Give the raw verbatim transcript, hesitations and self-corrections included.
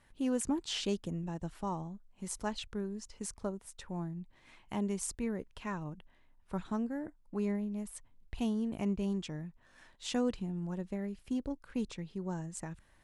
He was much shaken by the fall, his flesh bruised, his clothes torn, and his spirit cowed, for hunger, weariness, pain, and danger showed him what a very feeble creature he was after.